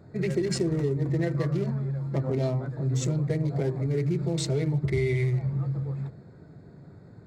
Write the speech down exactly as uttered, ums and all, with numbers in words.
Feliz de, de tenerte aquí, bajo la condición técnica del primer equipo. Sabemos que